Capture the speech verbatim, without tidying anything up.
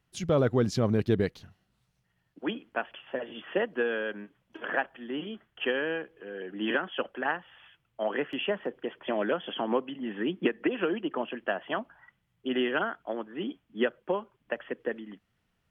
Tu par la Coalition Avenir Québec. Oui, parce qu'il s'agissait de, de rappeler que euh, les gens sur place ont réfléchi à cette question-là, se sont mobilisés. Il y a déjà eu des consultations et les gens ont dit qu'il n'y a pas d'acceptabilité